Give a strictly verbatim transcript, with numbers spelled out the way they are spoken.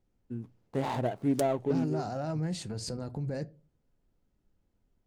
تحرق فيه بقى لا كله. لا لا ماشي، بس انا هكون بعدت.